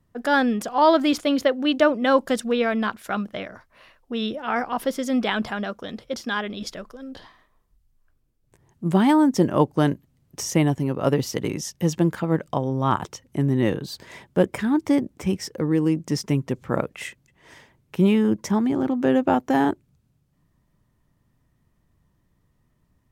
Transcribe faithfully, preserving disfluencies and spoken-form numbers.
guns, all of these things that we don't know because we are not from there. We Our office is in downtown Oakland. It's not in East Oakland. Violence in Oakland, to say nothing of other cities, has been covered a lot in the news. But Counted takes a really distinct approach. Can you tell me a little bit about that?